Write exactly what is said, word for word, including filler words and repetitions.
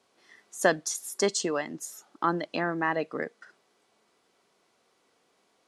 Substituents on the aromatic group.